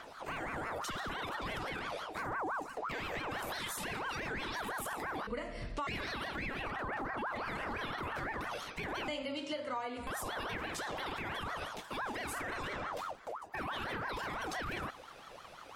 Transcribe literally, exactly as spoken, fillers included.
கூட எங்க வீட்டுல இருக்கிற ஆயில்